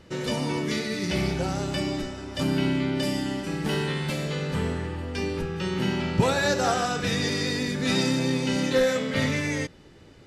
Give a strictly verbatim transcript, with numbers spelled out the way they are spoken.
tu vida pueda vivir en mí.